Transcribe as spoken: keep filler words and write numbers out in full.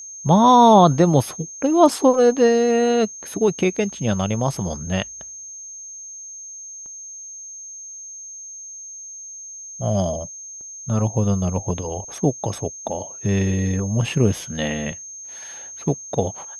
まあ、でもそれはそれで、すごい経験値にはなりますもんね。ああ、なるほど、なるほど。そっか、そっか。ええ、面白いですね。そっか。